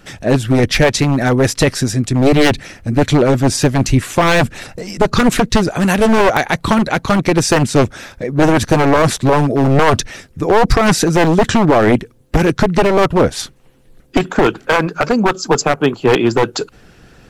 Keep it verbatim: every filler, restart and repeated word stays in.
As we are chatting, uh, West Texas Intermediate, a little over seventy-five. The conflict is, I mean, I don't know, I, I can't I can't get a sense of whether it's going to last long or not. The oil price is a little worried, but it could get a lot worse. It could. And I think what's what's happening here is that